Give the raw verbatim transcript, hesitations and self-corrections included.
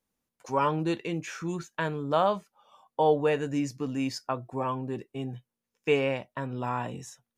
grounded in truth and love, or whether these beliefs are grounded in fear and lies.